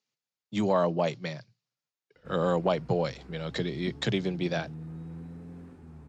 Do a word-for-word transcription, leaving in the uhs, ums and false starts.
you are a white man or a white boy. You know, could it could even be that.